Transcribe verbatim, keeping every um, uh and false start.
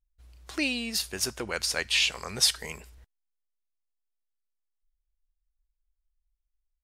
please visit the website shown on the screen.